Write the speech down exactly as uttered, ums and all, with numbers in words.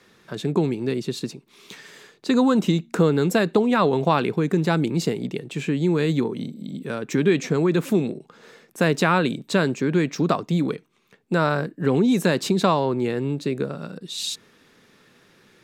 产生共鸣的一些事情。这个问题可能在东亚文化里会更加明显一点，就是因为有一呃绝对权威的父母在家里占绝对主导地位，那容易在青少年这个